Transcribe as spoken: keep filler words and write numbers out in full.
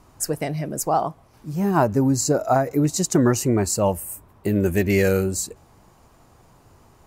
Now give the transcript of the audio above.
within him as well. Yeah, there was. Uh, it was just immersing myself in the videos.